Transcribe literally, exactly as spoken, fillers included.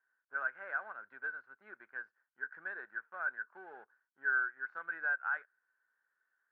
they're like, hey, I want to do business with you because you're committed, you're fun, you're cool, you're you're somebody that I